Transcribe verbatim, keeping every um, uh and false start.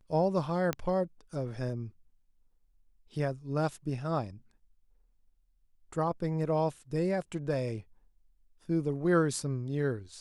all the higher part of him he had left behind, dropping it off day after day through the wearisome years.